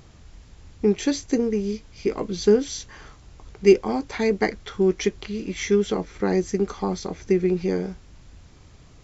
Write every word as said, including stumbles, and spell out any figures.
interestingly he observes they all tie back to tricky issues of rising costs of living here